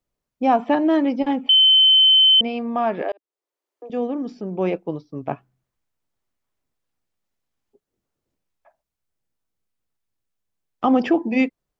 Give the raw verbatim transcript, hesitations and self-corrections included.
Ya senden rica etsem neyim var? e, Yardımcı olur musun boya konusunda? Ama çok büyük.